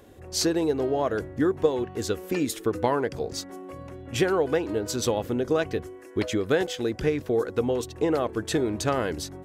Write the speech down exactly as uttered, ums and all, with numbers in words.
Sitting in the water, your boat is a feast for barnacles. General maintenance is often neglected, which you eventually pay for at the most inopportune times.